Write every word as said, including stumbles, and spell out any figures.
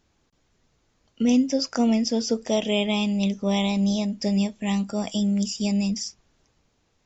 Ventus comenzó su carrera en el Guaraní Antonio Franco en Misiones.